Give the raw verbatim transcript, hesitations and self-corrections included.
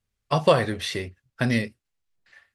Apayrı bir şey. Hani